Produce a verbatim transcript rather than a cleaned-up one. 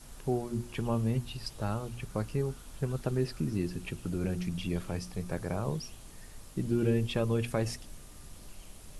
Pô, ultimamente está, tipo, aqui o clima tá meio esquisito. Tipo, durante o dia faz trinta graus e durante a noite faz quinze.